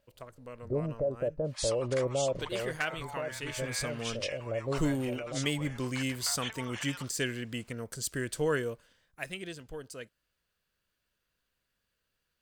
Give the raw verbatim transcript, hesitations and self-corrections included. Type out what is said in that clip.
We've talked about it a lot online. But if you're having a conversation with someone who maybe believes something which you consider to be, you know, conspiratorial, I think it is important to like